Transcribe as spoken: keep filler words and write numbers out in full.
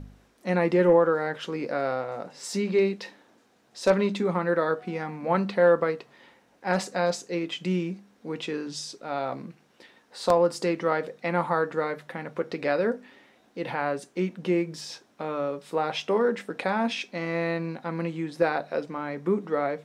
And I did order actually a Seagate seventy-two hundred R P M one terabyte S S H D, which is um, solid state drive and a hard drive kind of put together. It has eight gigs of flash storage for cache, and I'm going to use that as my boot drive.